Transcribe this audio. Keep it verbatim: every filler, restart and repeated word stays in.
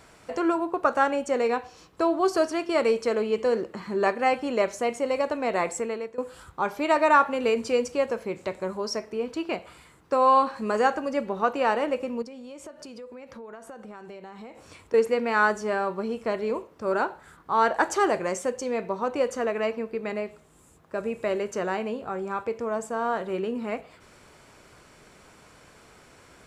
तो लोगों को पता नहीं चलेगा। तो वो सोच रहे कि अरे चलो ये तो लग रहा है कि लेफ़्ट साइड से लेगा तो मैं राइट से ले लेती हूँ, और फिर अगर आपने लेन चेंज किया तो फिर टक्कर हो सकती है। ठीक है, तो मज़ा तो मुझे बहुत ही आ रहा है, लेकिन मुझे ये सब चीज़ों में थोड़ा सा ध्यान देना है, तो इसलिए मैं आज वही कर रही हूँ थोड़ा। और अच्छा लग रहा है सच्ची में, बहुत ही अच्छा लग रहा है, क्योंकि मैंने कभी पहले चलाए नहीं। और यहाँ पे थोड़ा सा रेलिंग है,